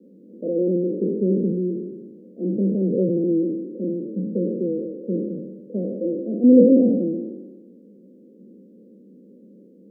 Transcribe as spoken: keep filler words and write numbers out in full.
but I want to make you feel me. And sometimes old money can mistake you to talk. I mean, it's interesting.